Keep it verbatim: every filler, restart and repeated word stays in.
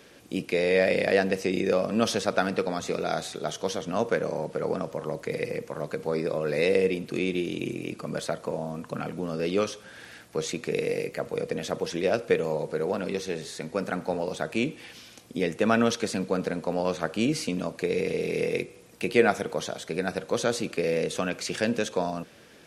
y que hayan decidido, no sé exactamente cómo han sido las, las cosas, ¿no? Pero, pero bueno, por lo que por lo que he podido leer, intuir y conversar con, con alguno de ellos, pues sí que, que ha podido tener esa posibilidad, pero, pero bueno, ellos se, se encuentran cómodos aquí y el tema no es que se encuentren cómodos aquí, sino que, que quieren hacer cosas, que quieren hacer cosas y que son exigentes con,